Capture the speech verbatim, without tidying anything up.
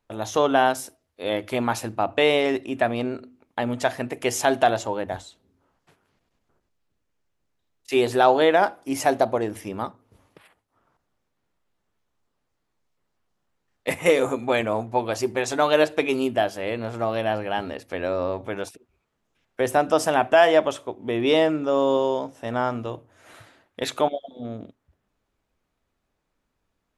las olas, eh, quemas el papel y también hay mucha gente que salta a las hogueras. Sí, es la hoguera y salta por encima. Eh, Bueno, un poco así, pero son hogueras pequeñitas, ¿eh? No son hogueras grandes, pero, pero, sí. Pero están todos en la playa, pues co- bebiendo, cenando. Es como...